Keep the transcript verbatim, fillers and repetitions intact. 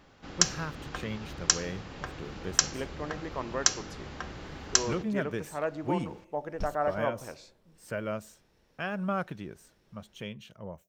We have to change the way of doing business. ইলেকট্রনিকলি convert করছি। তো Looking at this, Sara Jibon we, পকেটে টাকা রাখার অভ্যাস, sellers and marketeers must change our